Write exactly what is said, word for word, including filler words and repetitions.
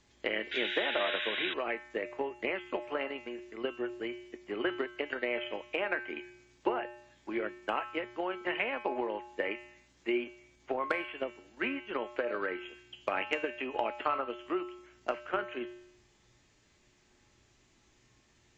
And in that article, he writes that, quote, national planning means deliberately, deliberate international anarchy, but we are not yet going to have a world state. The formation of regional federations by hitherto autonomous groups of countries